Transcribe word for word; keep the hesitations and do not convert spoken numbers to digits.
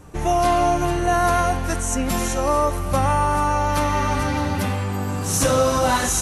For a love that seems so far, so I